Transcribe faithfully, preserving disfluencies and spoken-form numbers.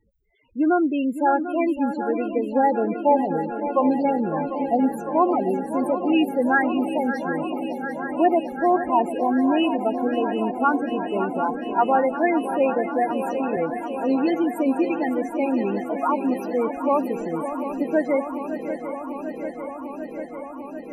Human beings are attempting to predict the weather informally for millennia, and formally since at least the nineteenth century. Weather forecasts are made by collecting quantitative data about the current state of the atmosphere and using scientific understanding of atmospheric processes to project